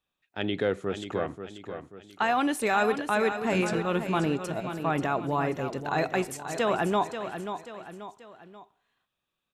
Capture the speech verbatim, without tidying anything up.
And you go for a scrum. I honestly, I would, I would pay a lot of money to find out why they did that. I, I still, I'm not, I'm not, I'm not, I'm not.